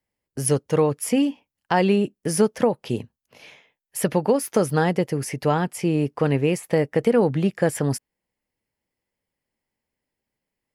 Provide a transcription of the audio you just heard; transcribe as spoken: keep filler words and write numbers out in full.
Z otroci ali z otroki? Se pogosto znajdete v situaciji, ko ne veste, katera oblika samostojnosti